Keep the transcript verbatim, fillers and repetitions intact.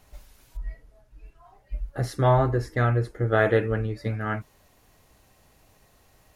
A small discount is provided when using non